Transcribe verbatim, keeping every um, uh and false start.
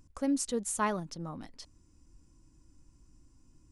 Clem stood silent a moment.